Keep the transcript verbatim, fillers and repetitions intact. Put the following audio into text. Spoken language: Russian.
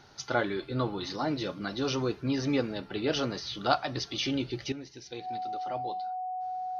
Австралию и Новую Зеландию обнадеживает неизменная приверженность Суда обеспечению эффективности своих методов работы.